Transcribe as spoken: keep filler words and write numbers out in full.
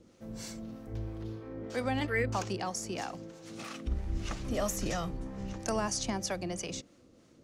We run a group called the L C O. The L C O? The Last Chance Organization.